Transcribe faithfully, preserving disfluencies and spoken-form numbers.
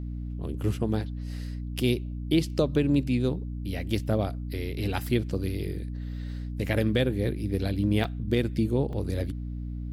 o incluso más, que esto ha permitido, y aquí estaba eh, el acierto de, de Karen Berger y de la línea Vértigo o de la